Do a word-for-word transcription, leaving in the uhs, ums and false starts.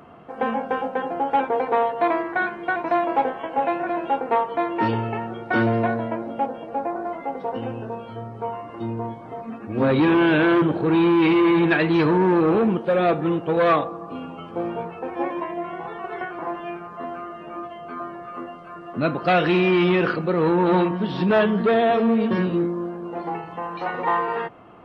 وين اخرين عليهم تراب من طوا ما بقى غير خبرهم في الزمان داوي